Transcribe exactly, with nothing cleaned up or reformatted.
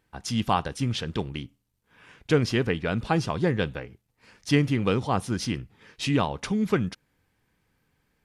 激发的精神动力。政协委员潘晓燕认为，坚定文化自信需要充分